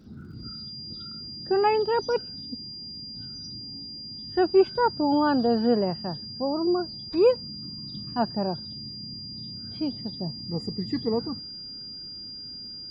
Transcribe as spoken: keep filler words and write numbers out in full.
Când ai întrebat să fi stat un an de zile așa, pe urmă, e acărat. Ce să faci? Dar să pricepe la tot.